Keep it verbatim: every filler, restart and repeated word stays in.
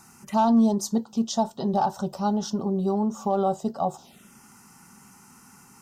Mauretaniens Mitgliedschaft in der Afrikanischen Union vorläufig aufgegeben.